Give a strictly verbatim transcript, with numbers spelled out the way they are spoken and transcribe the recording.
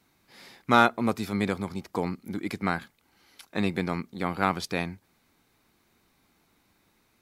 Maar omdat hij vanmiddag nog niet kon, doe ik het maar. En ik ben dan Jan Ravenstein.